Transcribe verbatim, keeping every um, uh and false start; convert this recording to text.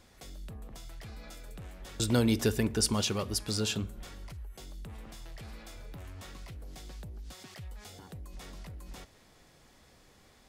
There's no need to think this much about this position.